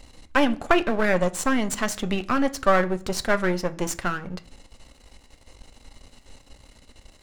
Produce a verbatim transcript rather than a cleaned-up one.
I am quite aware that science has to be on its guard with discoveries of this kind.